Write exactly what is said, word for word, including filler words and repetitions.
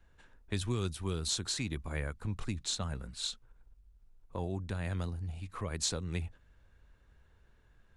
His words were succeeded by a complete silence. "Oh, Diamelen," he cried suddenly,